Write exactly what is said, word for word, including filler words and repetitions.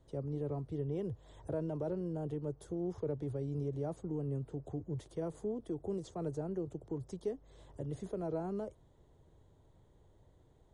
dia amin'ny raram-pirenena raha nambarany n'Andriamatoa Rahabevahiny Eliafo lohan'ny antoko Otrikafo teo koa ny tsy fanajana ireo antoko politika ny fifanarahana